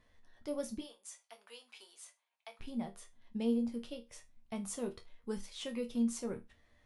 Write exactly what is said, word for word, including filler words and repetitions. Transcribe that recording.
There was beans and green peas and peanuts made into cakes and served with sugar cane syrup.